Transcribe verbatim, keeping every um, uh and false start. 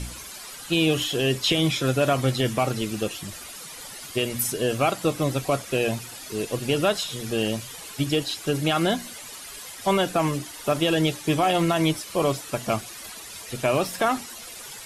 i już cień Shreddera będzie bardziej widoczny. Więc warto tę zakładkę odwiedzać, żeby widzieć te zmiany. One tam za wiele nie wpływają na nic, po prostu taka ciekawostka.